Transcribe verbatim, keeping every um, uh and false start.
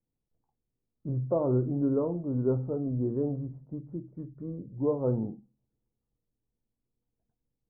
Ils parlent une langue de la famille linguistique tupi-guarani.